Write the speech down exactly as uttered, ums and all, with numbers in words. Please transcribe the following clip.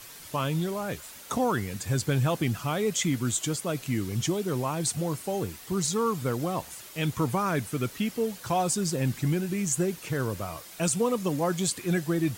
Find your life. Corient has been helping high achievers just like you enjoy their lives more fully, preserve their wealth, and provide for the people, causes, and communities they care about. As one of the largest integrated